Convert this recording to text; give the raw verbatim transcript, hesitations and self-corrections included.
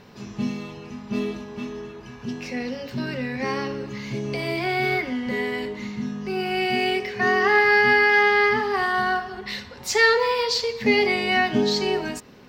You couldn't point her out in any crowd. Well, tell me, is she prettier than she was?